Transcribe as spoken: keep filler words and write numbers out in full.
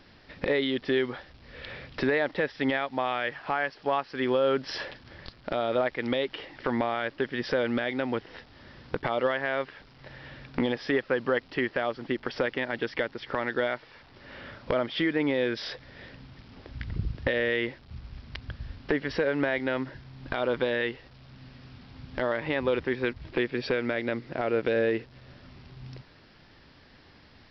Hey YouTube, today I'm testing out my highest velocity loads uh, that I can make from my three fifty-seven Magnum with the powder I have. I'm going to see if they break two thousand feet per second. I just got this chronograph. What I'm shooting is a three fifty-seven Magnum out of a, or a hand-loaded three fifty-seven Magnum out of a